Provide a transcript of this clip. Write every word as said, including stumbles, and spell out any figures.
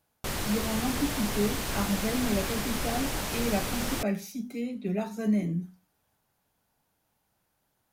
Durant l'Antiquité, Arnhem est la capitale et la principale cité de l'Arzanène.